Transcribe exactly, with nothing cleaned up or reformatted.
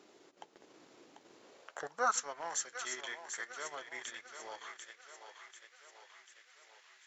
когда сломался телек когда мобильник плох